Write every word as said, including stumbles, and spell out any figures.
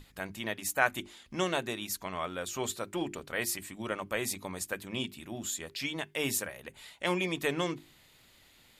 Tantina di stati non aderiscono al suo statuto, tra essi figurano paesi come Stati Uniti, Russia, Cina e Israele. È un limite non